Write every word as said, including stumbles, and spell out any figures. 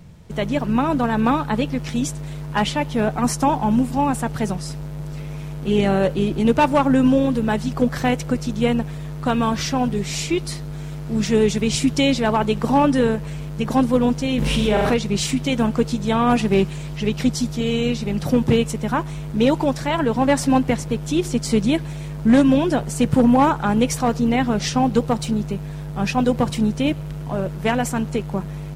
C'est-à-dire main dans la main avec le Christ, à chaque instant en m'ouvrant à sa présence. Et, euh, et, et ne pas voir le monde, ma vie concrète, quotidienne, comme un champ de chute, où je, je vais chuter, je vais avoir des grandes, des grandes volontés, et puis après je vais chuter dans le quotidien, je vais, je vais critiquer, je vais me tromper, et cetera. Mais au contraire, le renversement de perspective, c'est de se dire, le monde, c'est pour moi un extraordinaire champ d'opportunités. Un champ d'opportunités euh, vers la sainteté, quoi.